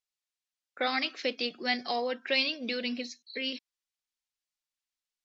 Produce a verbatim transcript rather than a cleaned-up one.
Chronic fatigue when overtraining during his rehab.